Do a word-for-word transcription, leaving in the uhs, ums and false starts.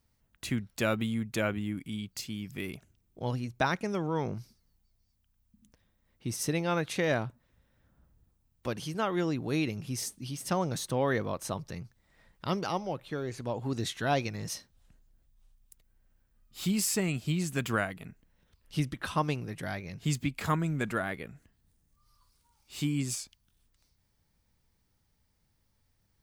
to W W E T V. Well, he's back in the room. He's sitting on a chair, but he's not really waiting. He's he's telling a story about something. I'm I'm more curious about who this dragon is. He's saying he's the dragon. He's becoming the dragon. He's becoming the dragon. He's